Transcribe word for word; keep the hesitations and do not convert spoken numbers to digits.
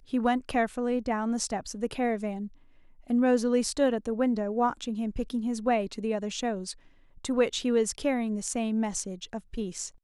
He went carefully down the steps of the caravan, and Rosalie stood at the window watching him picking his way to the other shows, to which he was carrying the same message of peace.